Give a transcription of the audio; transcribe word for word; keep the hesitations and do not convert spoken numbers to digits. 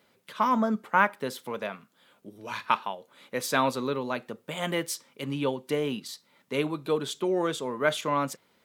Common practice for them. Wow, it sounds a little like the bandits in the old days. They would go to stores or restaurants